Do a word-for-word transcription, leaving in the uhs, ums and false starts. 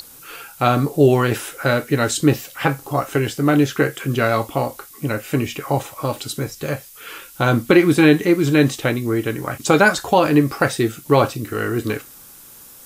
Um, or if, uh, you know, Smith hadn't quite finished the manuscript and J R Park, you know, finished it off after Smith's death. Um, but it was an it was an entertaining read anyway. So that's quite an impressive writing career, isn't it?